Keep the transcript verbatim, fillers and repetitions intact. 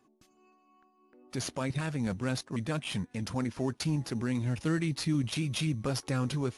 Despite having a breast reduction in twenty fourteen to bring her thirty-two kilogram bust down to a